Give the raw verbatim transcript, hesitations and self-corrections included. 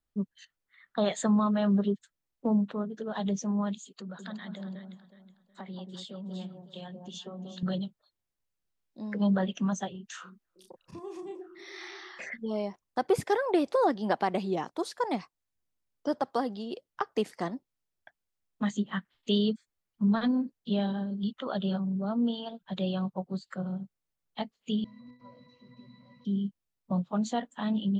Mhm. Kayak semua member itu kumpul gitu loh, ada semua di situ, bahkan ada variety show-nya, reality show-nya, banyak. Pengen Mmm. balik ke masa itu. Iya ya, tapi sekarang dia itu lagi nggak pada hiatus kan ya? Tetap lagi aktif kan? Masih aktif, cuman ya gitu, ada yang wamil, ada yang fokus ke akting, di mau konser kan, ini